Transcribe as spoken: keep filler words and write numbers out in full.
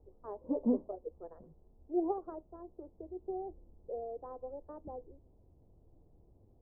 استفاده کنن. موها حتما شسته بشه، در واقع قبل از این